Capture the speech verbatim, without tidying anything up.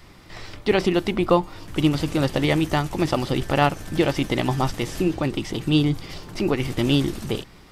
Y ahora sí, lo típico, venimos aquí donde está la llamita, comenzamos a disparar y ahora sí tenemos más de cincuenta y seis mil, cincuenta y siete mil de